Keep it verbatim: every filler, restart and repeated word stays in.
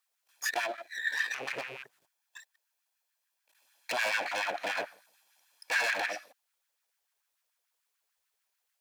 Claro. Claro, claro, claro. Claro, claro.